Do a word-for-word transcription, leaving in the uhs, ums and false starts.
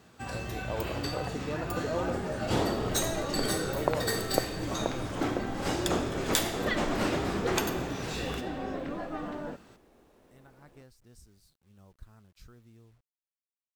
And I guess this is, you know, kind of trivial,